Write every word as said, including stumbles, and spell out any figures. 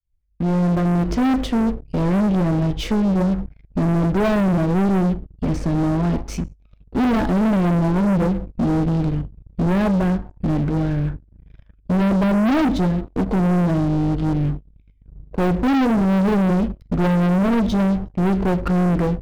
miamba mitatu ya rangi ya machungwa na maduara mawili ya samawati, ila aina ya maumbo ni mbili, mraba na duara. Mraba mmoja uko nyuma ya mwingine. Kwa upande mwingine, duara moja liko kando